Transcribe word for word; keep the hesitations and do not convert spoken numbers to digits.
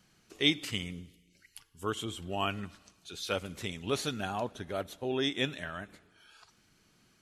eighteen, verses one to seventeen. Listen now to God's holy, inerrant,